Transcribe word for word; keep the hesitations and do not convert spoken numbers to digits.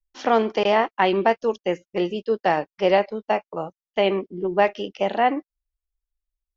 Frontea hainbat urtez geldituta geratutako zen Lubaki Gerran.